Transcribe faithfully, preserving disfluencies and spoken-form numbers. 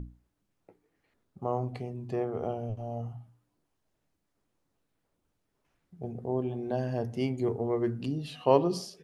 ممكن تبقى، بنقول إنها هتيجي وما بتجيش خالص.